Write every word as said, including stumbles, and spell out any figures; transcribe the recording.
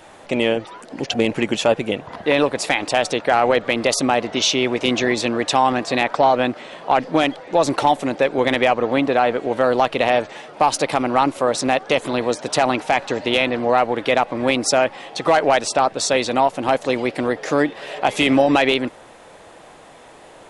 And you look to be in pretty good shape again. Yeah, look, it's fantastic. Uh, we've been decimated this year with injuries and retirements in our club, and I weren't, wasn't confident that we're going to be able to win today, but we're very lucky to have Buster come and run for us, and that definitely was the telling factor at the end, and we're able to get up and win. So it's a great way to start the season off, and hopefully we can recruit a few more, maybe even